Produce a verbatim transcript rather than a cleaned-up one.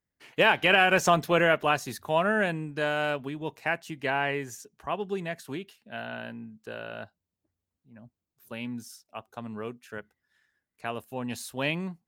Yeah, get at us on Twitter at Blasty's Corner, and uh, we will catch you guys probably next week. Uh, and, uh, you know, Flames' upcoming road trip, California swing.